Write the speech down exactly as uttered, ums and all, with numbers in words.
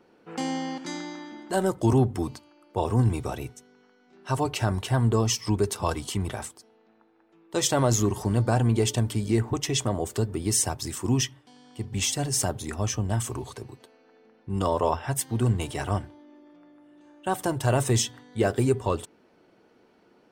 دم غروب بود. بارون میبارید. هوا کم کم داشت رو به تاریکی میرفت. داشتم از زورخونه بر میگشتم که یهو چشمم افتاد به یه سبزی فروش که بیشتر سبزیهاشو نفروخته بود. ناراحت بود و نگران. رفتم طرفش، یقه پالتو